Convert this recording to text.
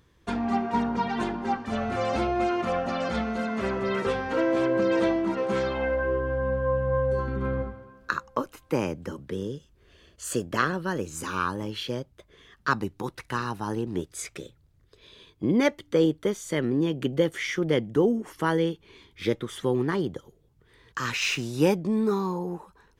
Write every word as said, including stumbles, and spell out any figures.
A od té doby si dávali záležet, aby potkávali Micky. Neptejte se mě, kde všude doufali, že tu svou najdou. Až jednou